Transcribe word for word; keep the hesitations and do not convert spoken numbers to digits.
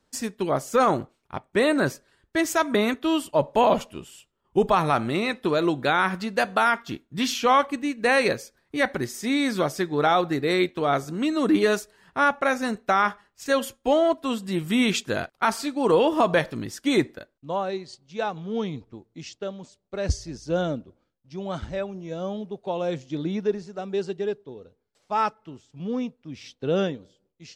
situação apenas pensamentos opostos. O parlamento é lugar de debate, de choque de ideias, e é preciso assegurar o direito às minorias a apresentar seus pontos de vista, assegurou Roberto Mesquita. Nós, de há muito, estamos precisando de uma reunião do Colégio de Líderes e da mesa diretora. Fatos muito estranhos